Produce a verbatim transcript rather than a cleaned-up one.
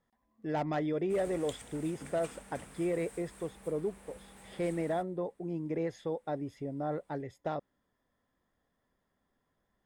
La mayoría de los turistas adquiere estos productos, generando un ingreso adicional al estado.